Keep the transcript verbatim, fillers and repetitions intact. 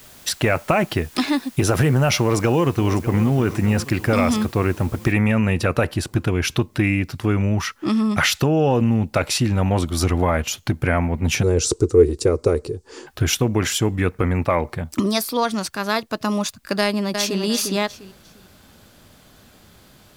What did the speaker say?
атаки, и за время нашего разговора ты уже упомянула это несколько раз, uh-huh. которые там попеременно эти атаки испытываешь, что ты, то твой муж. Uh-huh. А что, ну, так сильно мозг взрывает, что ты прям вот начинаешь испытывать эти атаки? То есть что больше всего бьет по менталке? Мне сложно сказать, потому что когда они начались, я...